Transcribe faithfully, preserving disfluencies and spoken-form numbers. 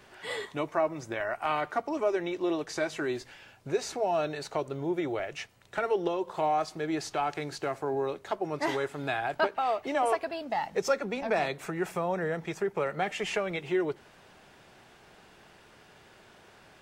No problems there. Uh, a couple of other neat little accessories. This one is called the Movie Wedge. Kind of a low cost, maybe a stocking stuffer. We're a couple months away from that. But, oh, you know, it's like a bean bag. It's like a bean okay. bag for your phone or your M P three player. I'm actually showing it here with